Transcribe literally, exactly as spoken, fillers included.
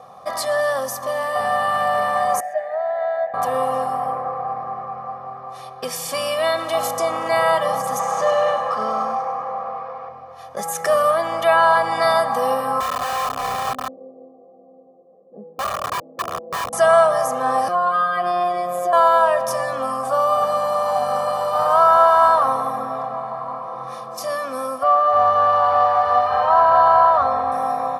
Just passing through. You fear I'm drifting out of the circle. Let's go and draw another. So is my heart, and it's hard to move on. To move on.